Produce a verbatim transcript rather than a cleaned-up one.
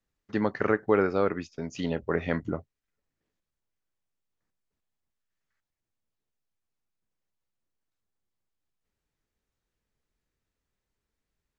Última que recuerdes haber visto en cine, por ejemplo.